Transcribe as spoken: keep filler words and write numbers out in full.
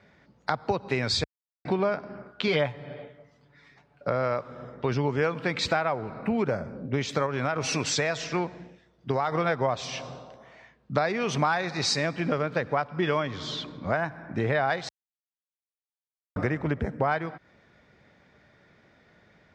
a potência agrícola que é, uh, pois o governo tem que estar à altura do extraordinário sucesso do agronegócio. Daí os mais de cento e noventa e quatro bilhões, não é, de reais agrícola e pecuário